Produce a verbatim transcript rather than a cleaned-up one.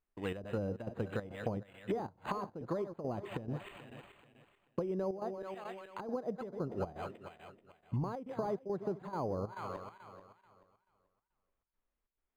That's a, that's a great point. Yeah, Haas, a great selection. But you know what? I went a different way. My Triforce of Power